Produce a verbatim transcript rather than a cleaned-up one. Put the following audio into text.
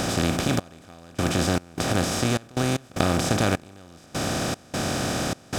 University Peabody College, which is in Tennessee, I believe, um, sent out an email